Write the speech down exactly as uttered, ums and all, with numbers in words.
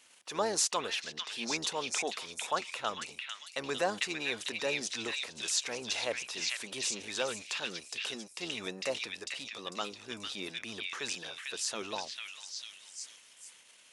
To my astonishment, he went on talking quite calmly, and without any of the dazed look and the strange habit of forgetting his own tongue to continue in that of the people among whom he had been a prisoner for so long.